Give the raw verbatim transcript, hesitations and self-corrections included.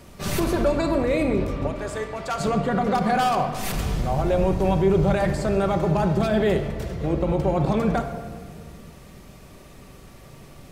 तू से टंका को नेइनी मते से पचास लाख टंका फेराओ नहले मु तुम विरुद्ध रे एक्शन नेबा को बाध्य हेबे। मु तुमको अध घंटा